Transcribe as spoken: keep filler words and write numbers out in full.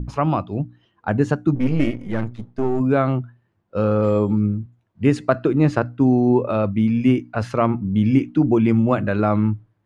asrama tu ada satu bilik yang kita orang um, dia sepatutnya satu uh, bilik asram bilik tu boleh muat dalam